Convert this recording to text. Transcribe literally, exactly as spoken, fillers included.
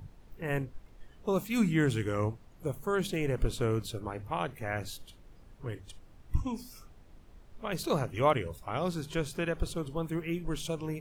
And, well, a few years ago, the first eight episodes of my podcast went poof. Well, I still have the audio files. It's just that episodes one through eight were suddenly